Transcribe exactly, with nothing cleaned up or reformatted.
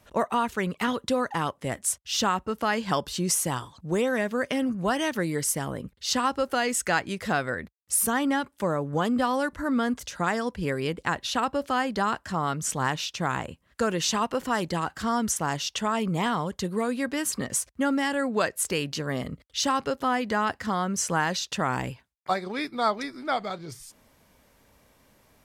or offering outdoor outfits, Shopify helps you sell. Wherever and whatever you're selling, Shopify's got you covered. Sign up for a one dollar per month trial period at shopify.com slash try. Go to shopify.com slash try now to grow your business, no matter what stage you're in. Shopify.com slash try. Like, we, nah, we not about just